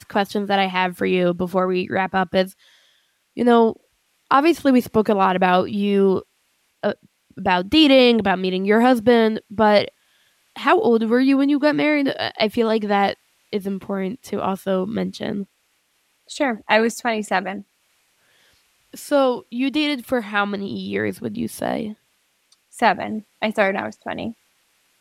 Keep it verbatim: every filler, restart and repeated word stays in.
questions that I have for you before we wrap up is, you know, obviously we spoke a lot about you, uh, about dating, about meeting your husband, but how old were you when you got married? I feel like that is important to also mention. Sure. I was twenty-seven. So you dated for how many years, would you say? Seven. I started when I was twenty.